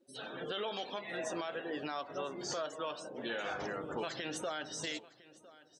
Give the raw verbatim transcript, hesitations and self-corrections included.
There's a lot more confidence in my abilities now because of the first loss. Yeah, yeah, of course. Fucking starting to see.